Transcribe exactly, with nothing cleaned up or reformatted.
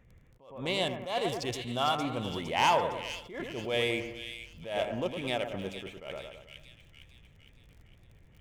But man, that is just not even reality. Here's the way that looking at it from this perspective.